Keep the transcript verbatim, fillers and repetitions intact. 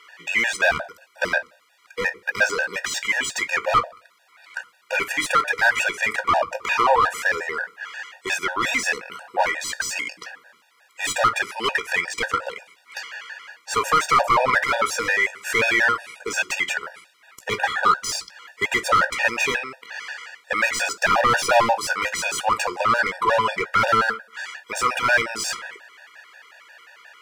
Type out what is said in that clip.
use them as an excuse to give up. But if you start to actually think about the power of failure is the reason why you succeed, you start to look at things differently. So first off, Noah McNabb said a failure is a teacher. It hurts. It gets our attention. It makes us doubt ourselves. It makes us want to learn and grow and get better. And sometimes